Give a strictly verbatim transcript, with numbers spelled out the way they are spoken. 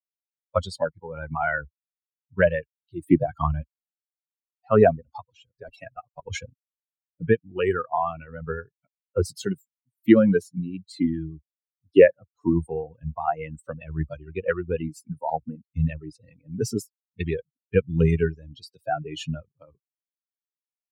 a bunch of smart people that I admire read it, gave feedback on it. Hell yeah, I'm going to publish it. I can't not publish it. A bit later on, I remember I was sort of feeling this need to get approval and buy-in from everybody, or get everybody's involvement in everything. And this is maybe a bit later than just the foundation of, of